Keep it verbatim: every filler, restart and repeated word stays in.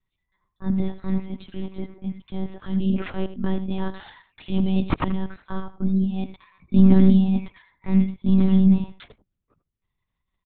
Unnecessary instance identified by their cleavage products are oleate, linoleate, and linolenate.